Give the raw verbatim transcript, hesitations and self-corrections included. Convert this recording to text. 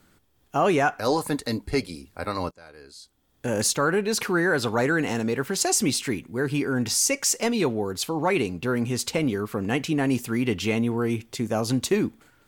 Oh, yeah. Elephant and Piggy. I don't know what that is. Uh, started his career as a writer and animator for Sesame Street, where he earned six Emmy Awards for writing during his tenure from nineteen ninety-three to January two thousand two.